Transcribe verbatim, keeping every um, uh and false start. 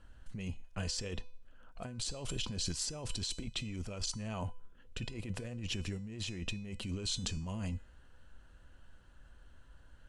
me, I said. I am selfishness itself to speak to you thus now, to take advantage of your misery to make you listen to mine.